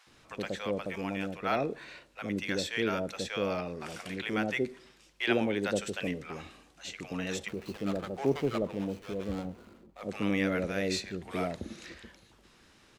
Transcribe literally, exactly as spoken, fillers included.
protecció del patrimoni natural, la mitigació i l'adaptació al canvi climàtic i la mobilitat sostenible, així com una gestió eficient dels recursos i la promoció d'una economia verda i circular.